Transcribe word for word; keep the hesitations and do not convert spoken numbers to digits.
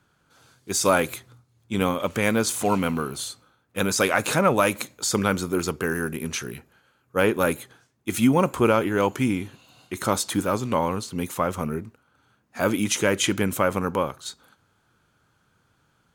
It's like, you know, a band has four members, and it's like I kind of like sometimes that there's a barrier to entry, right? Like if you want to put out your L P, it costs two thousand dollars to make five hundred. Have each guy chip in five hundred bucks.